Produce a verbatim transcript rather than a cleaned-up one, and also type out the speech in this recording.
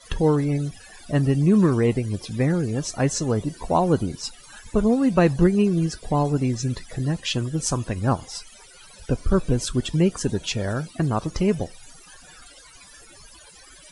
inventorying and enumerating its various isolated qualities, but only by bringing these qualities into connection with something else, the purpose which makes it a chair and not a table.